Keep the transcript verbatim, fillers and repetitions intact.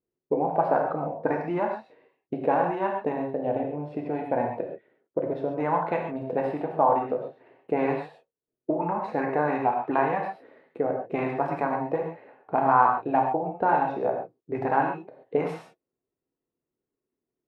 Podemos pasar como tres días y cada día te enseñaré un sitio diferente, porque son, digamos que, mis tres sitios favoritos, que es uno cerca de las playas, que, que es básicamente a la punta de la ciudad. Literal, es